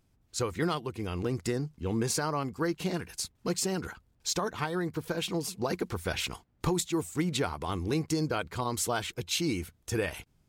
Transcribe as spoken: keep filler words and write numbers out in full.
So if you're not looking on LinkedIn, you'll miss out on great candidates like Sandra. Start hiring professionals like a professional. Post your free job on linkedin dot com slash achieve today.